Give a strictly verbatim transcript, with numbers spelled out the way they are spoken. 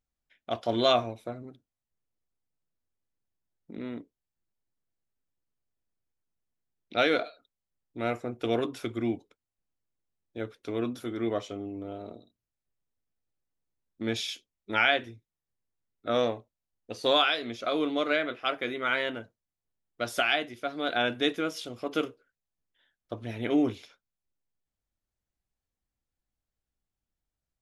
اطلعها، فاهم. مم. ايوه، ما انا كنت برد في جروب. يعني كنت برد في جروب عشان آه، مش عادي. اه، بس هو عادي، مش اول مره يعمل الحركه دي معايا انا. بس عادي، فاهمه، انا اديت بس عشان خاطر. طب يعني قول.